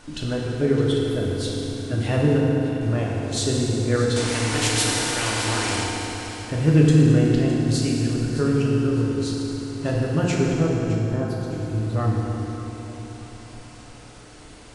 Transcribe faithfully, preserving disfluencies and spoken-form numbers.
to make a vigorous defense than having a man sitting garrisoned ambitious of the crown line, had hitherto maintained the siege with courage and abilities, and had much retarded advances in his army.